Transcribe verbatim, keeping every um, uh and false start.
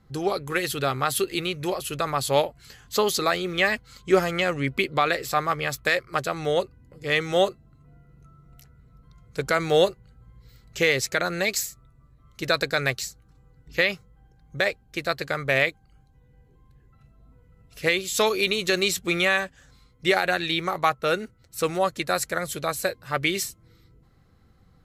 dua grade sudah. Maksud ini dua sudah masuk. So selanjutnya you hanya repeat balik sama punya step macam mode. Okay, mode. Tekan mode. Okay, sekarang next. Kita tekan next. Okay. Back, kita tekan back. Okay, so ini jenis punya dia ada lima button. Semua kita sekarang sudah set habis.